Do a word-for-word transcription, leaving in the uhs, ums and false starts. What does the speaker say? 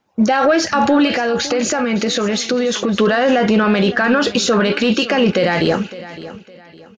Dawes ha publicado extensamente sobre estudios culturales latinoamericanos y sobre crítica literaria.